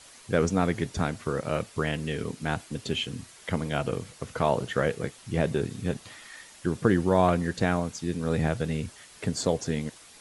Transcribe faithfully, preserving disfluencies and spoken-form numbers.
that was not a good time for a brand new mathematician coming out of, of college, right? Like you had to, you had, you were pretty raw in your talents. You didn't really have any consulting